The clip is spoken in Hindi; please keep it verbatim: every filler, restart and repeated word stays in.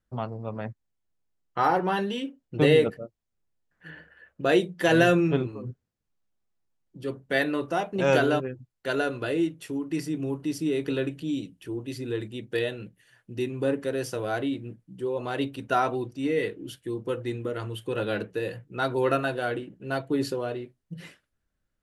मानूंगा मैं। हार मान ली। तू ही देख बता। भाई, हम्म, कलम। बिल्कुल। जो पेन होता है अपनी कलम। अरे। कलम भाई, छोटी सी मोटी सी एक लड़की, छोटी सी लड़की पेन, दिन भर करे सवारी। जो हमारी किताब होती है उसके ऊपर दिन भर हम उसको रगड़ते हैं, ना घोड़ा ना गाड़ी ना कोई सवारी।